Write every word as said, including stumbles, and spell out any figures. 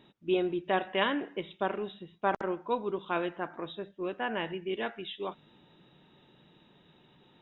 Bien bitartean, esparruz esparruko burujabetza prozesuetan ari dira pisua jotzen.